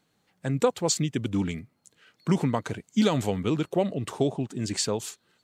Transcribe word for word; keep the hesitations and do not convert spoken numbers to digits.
En dat was niet de bedoeling. Ploegenmakker Ilan van Wilder kwam ontgoocheld in zichzelf